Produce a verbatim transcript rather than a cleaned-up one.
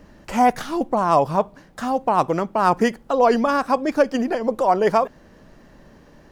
แค่ข้าวเปล่าครับข้าวเปล่ากับน้ำปลาพริกอร่อยมากครับไม่เคยกินที่ไหนมาก่อนเลยครับ